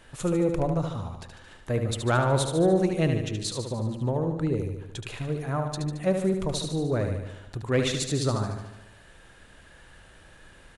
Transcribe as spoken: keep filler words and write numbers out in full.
fully upon the heart, they must rouse all the energies of one's moral being to carry out in every possible way the gracious desire